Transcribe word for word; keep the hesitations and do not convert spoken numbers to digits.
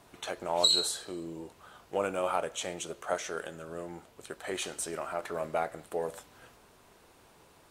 technologists who want to know how to change the pressure in the room with your patient so you don't have to run back and forth